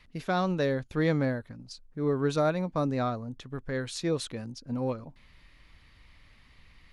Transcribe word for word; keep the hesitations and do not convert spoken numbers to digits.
He found there three Americans, who were residing upon the island to prepare sealskins and oil.